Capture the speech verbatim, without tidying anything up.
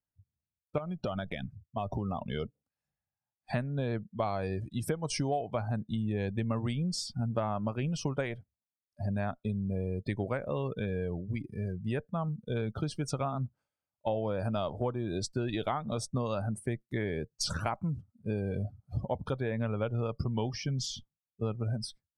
Donnie Donegan, meget cool navn i øvrigt. Han øh, var øh, i femogtyve år var han i øh, The Marines. Han var marinesoldat. Han er en øh, dekoreret øh, øh, Vietnam øh, krigsveteran, og øh, han er hurtigt sted i rang og sådan noget. Han fik øh, tretten øh, opgraderinger, eller hvad det hedder, promotions, hvad hedder det på dansk?